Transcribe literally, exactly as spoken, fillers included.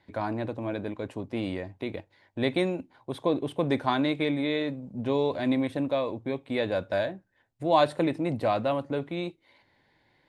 कहानियाँ तो तुम्हारे दिल को छूती ही है, ठीक है, लेकिन उसको उसको दिखाने के लिए जो एनिमेशन का उपयोग किया जाता है वो आजकल इतनी ज़्यादा मतलब कि